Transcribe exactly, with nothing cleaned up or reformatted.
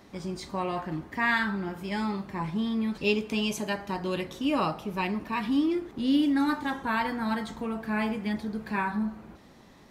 A gente coloca no carro, no avião, no carrinho. Ele tem esse adaptador aqui, ó, que vai no carrinho e não atrapalha na hora de colocar ele dentro do carro.